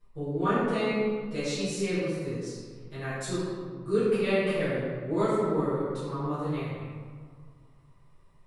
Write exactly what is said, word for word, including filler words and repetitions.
But one thing that she said was this, and I took good care to carry it word for word to my mother Nanny.